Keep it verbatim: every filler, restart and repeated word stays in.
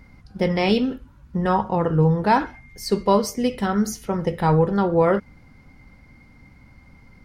The name No-Orlunga supposedly comes from the Kaurna word